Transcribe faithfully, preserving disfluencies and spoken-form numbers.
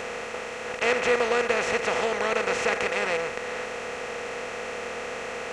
M J Melendez hits a home run in the second inning.